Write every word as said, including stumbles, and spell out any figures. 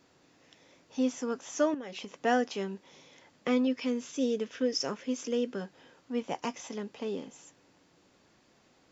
He's worked so much with Belgium, and you can see the fruits of his labour with the excellent players.